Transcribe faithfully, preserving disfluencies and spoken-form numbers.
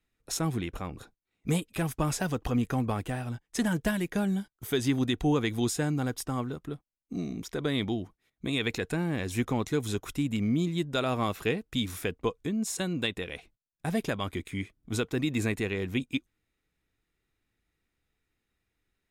sans vous les prendre. Mais quand vous pensez à votre premier compte bancaire, tu sais, dans le temps à l'école, là, vous faisiez vos dépôts avec vos scènes dans la petite enveloppe. Là. Hum, c'était bien beau. Mais avec le temps, ce vieux compte-là vous a coûté des milliers de dollars en frais, puis vous ne faites pas une scène d'intérêt. Avec la Banque Q, vous obtenez des intérêts élevés et